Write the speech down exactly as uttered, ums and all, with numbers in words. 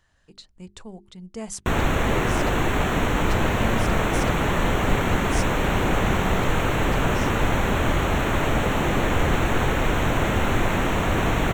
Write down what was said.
They talked in desperate haste.